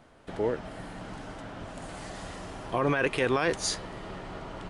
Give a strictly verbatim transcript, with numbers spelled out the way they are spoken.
Support. Automatic headlights.